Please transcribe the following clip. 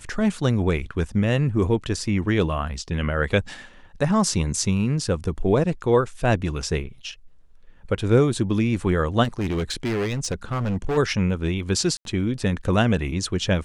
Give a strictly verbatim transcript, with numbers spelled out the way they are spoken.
trifling weight with men who hope to see realized in America the halcyon scenes of the poetic or fabulous age. But to those who believe we are likely to experience a common portion of the vicissitudes and calamities which have